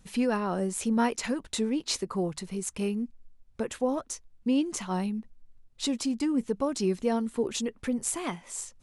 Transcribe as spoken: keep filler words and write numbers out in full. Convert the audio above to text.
A few hours he might hope to reach the court of his king, but what, meantime, should he do with the body of the unfortunate princess?